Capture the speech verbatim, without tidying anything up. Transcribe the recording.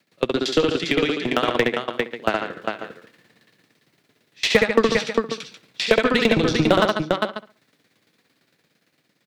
of the socioeconomic ladder. Shepherds, shepherding was not, not